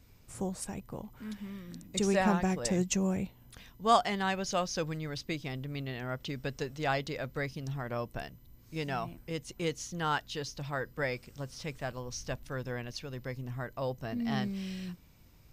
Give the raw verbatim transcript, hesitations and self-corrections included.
full cycle. Mm-hmm. Do exactly. we come back to the joy? Well, and I was also, when you were speaking, I didn't mean to interrupt you, but the, the idea of breaking the heart open, you know, right. it's it's not just a heartbreak. Let's take that a little step further, and it's really breaking the heart open. Mm. And